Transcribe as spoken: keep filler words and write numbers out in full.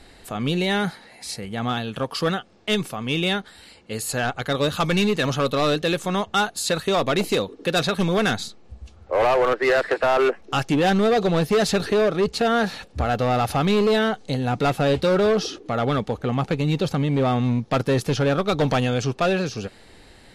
Familia, se llama El Rock Suena en Familia, es a, a cargo de Happening, y tenemos al otro lado del teléfono a Sergio Aparicio. ¿Qué tal, Sergio? Muy buenas. Hola, buenos días, ¿qué tal? Actividad nueva, como decía Sergio, Richard, para toda la familia, en la Plaza de Toros, para, bueno, pues que los más pequeñitos también vivan parte de este Soria Rock, acompañado de sus padres, de sus...